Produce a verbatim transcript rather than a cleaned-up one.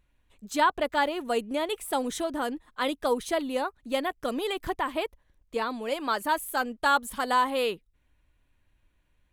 ज्या प्रकारे वैज्ञानिक संशोधन आणि कौशल्य यांना कमी लेखत आहेत त्यामुळे माझा संताप झाला आहे.